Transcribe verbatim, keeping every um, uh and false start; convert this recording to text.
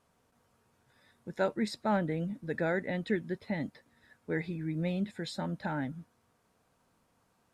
Without responding, the guard entered the tent, where he remained for some time.